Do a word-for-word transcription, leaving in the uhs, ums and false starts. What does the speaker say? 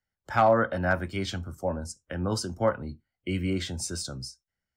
power and navigation performance, and most importantly, aviation systems.